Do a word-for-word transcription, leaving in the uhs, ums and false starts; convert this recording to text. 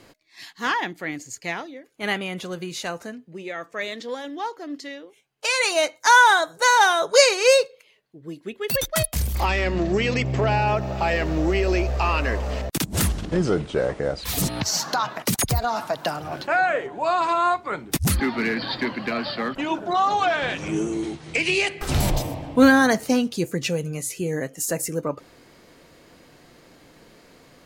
Hi, I'm Frances Callier. And I'm Angela V. Shelton. We are Frangela, and welcome to Idiot of the Week. Week, week, week, week, week. I am really proud. I am really honored. He's a jackass. Stop it. Get off it, Donald. Hey, what happened? Stupid is, stupid does, sir. You blew it! You idiot! We want to thank you for joining us here at the Sexy Liberal